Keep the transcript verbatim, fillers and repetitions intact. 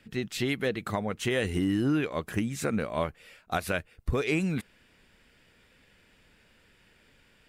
det til, hvad det kommer til at hedde, og kriserne, og altså på engelsk.